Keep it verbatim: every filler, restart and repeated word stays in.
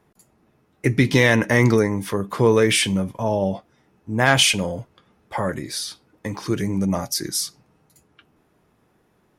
It began angling for a coalition of all "national" parties, including the Nazis.